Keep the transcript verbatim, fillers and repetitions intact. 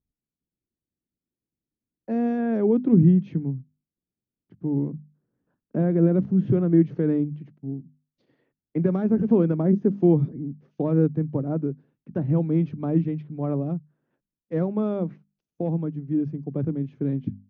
É outro ritmo. Tipo, é, a galera funciona meio diferente. Tipo, ainda mais, é o que você falou, ainda mais se você for em- fora da temporada, que tá realmente mais gente que mora lá. É uma forma de vida, assim, completamente diferente.